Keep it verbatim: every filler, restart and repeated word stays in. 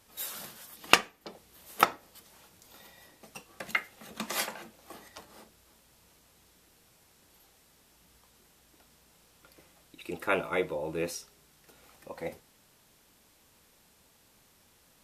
You can kind of eyeball this. Okay.